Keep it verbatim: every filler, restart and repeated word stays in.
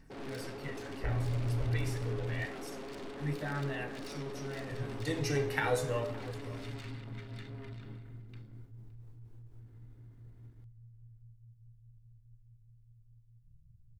U S Kitchen cow's milk is basically the best. And they found that children who didn't drink cow's milk.